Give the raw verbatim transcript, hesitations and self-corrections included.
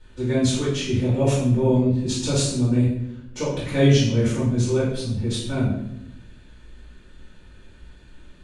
against which he had often borne his testimony dropped occasionally from his lips and his pen.